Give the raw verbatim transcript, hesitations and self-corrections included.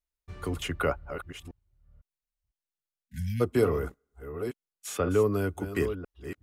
Колчака. Во-первых, соленая купель.